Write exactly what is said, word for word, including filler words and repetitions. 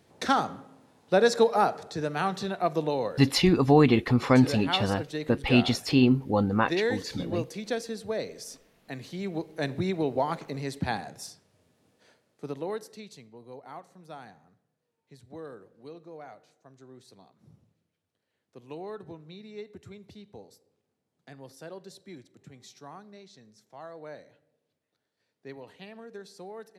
Come, let us go up to the mountain of the Lord. The two avoided confronting each other, but Paige's team won the match there ultimately. He will teach us his ways, and he will, and we will walk in his paths. For the Lord's teaching will go out from Zion, his word will go out from Jerusalem. The Lord will mediate between peoples and will settle disputes between strong nations far away. They will hammer their swords